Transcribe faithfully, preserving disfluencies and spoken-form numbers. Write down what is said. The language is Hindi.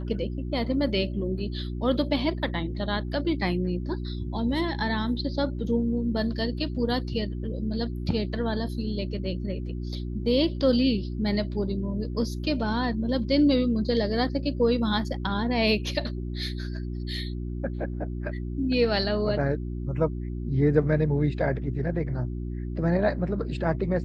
के देखे क्या थे, मैं देख लूंगी। और दोपहर का टाइम था, रात का भी टाइम नहीं था। और मैं आराम से सब रूम वूम बंद करके पूरा थिएटर, मतलब थिएटर वाला फील लेके देख रही थी। देख तो ली मैंने पूरी मूवी। उसके बाद मतलब दिन में भी मुझे लग रहा था कि कोई वहां से आ रहा है क्या। ये वाला हुआ पता था। है मतलब, ये जब मैंने मूवी स्टार्ट की थी ना देखना, तो मैंने ना मतलब स्टार्टिंग में